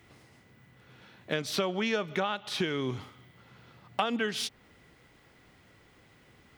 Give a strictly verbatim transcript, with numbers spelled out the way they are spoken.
And so we have got to understand